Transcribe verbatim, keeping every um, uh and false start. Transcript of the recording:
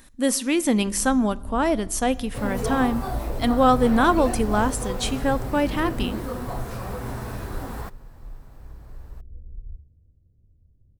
This reasoning somewhat quieted Psyche for a time, and while the novelty lasted, she felt quite happy.